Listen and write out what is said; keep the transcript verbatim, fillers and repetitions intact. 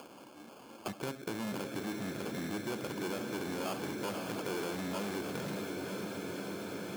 Aquest és un dret jurídic imprescindible per poder ser lliurat en costes federalisme i